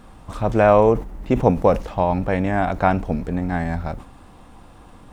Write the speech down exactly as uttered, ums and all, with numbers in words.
ครับแล้วที่ผมปวดท้องไปเนี่ยอาการผมเป็นยังไงครับ